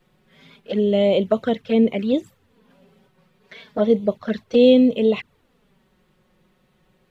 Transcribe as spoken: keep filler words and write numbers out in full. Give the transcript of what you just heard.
البقر كان أليذ، واخد بقرتين اللي